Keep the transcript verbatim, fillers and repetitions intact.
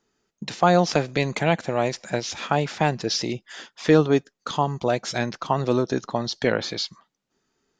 The files have been characterized as "high fantasy", filled with complex and convoluted conspiracism.